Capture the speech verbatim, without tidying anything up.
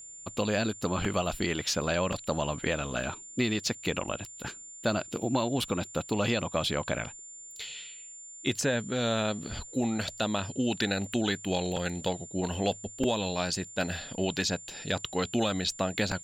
Mutta oli älyttömän hyvällä fiiliksellä ja odottavalla mielellä ja niin itsekin olen, että tänä, mä uskon, että tulee hieno kausi Jokerille. Itse kun tämä uutinen tuli tuolloin toukokuun loppupuolella ja sitten uutiset jatkoi tulemistaan kesäkuun